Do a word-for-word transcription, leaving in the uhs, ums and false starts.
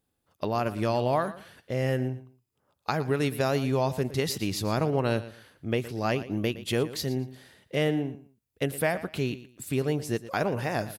A lot of y'all are, and I really value authenticity, so I don't want to make light and make jokes and and and fabricate feelings that I don't have.